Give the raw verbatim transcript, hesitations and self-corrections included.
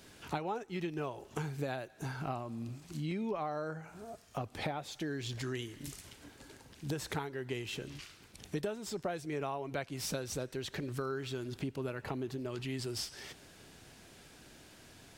I want you to know that um, you are a pastor's dream, this congregation. It doesn't surprise me at all when Becky says that there's conversions, people that are coming to know Jesus.